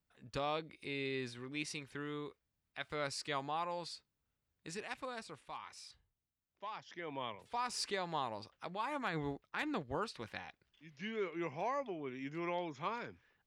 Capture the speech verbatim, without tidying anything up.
Doug is releasing through F O S scale models. Is it F O S or F O S? F O S scale models. F O S scale models. Why am I... I'm the worst with that. You do... You're horrible with it. You do it all the time.